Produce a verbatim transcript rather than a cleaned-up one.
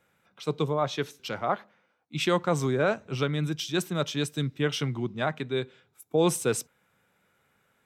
kształtowała się w Czechach i się okazuje, że między trzydziestym a trzydziestym pierwszym grudnia, kiedy w Polsce